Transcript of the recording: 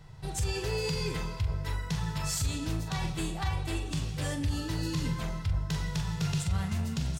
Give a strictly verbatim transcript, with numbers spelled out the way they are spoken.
心爱的爱的一个你，